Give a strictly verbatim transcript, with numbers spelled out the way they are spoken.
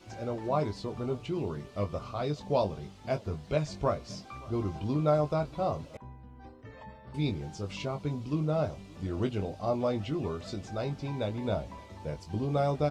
and a wide assortment of jewelry of the highest quality at the best price. Go to Blue Nile dot com. Convenience of shopping Blue Nile, the original online jeweler since nineteen ninety-nine. That's Blue Nile dot com.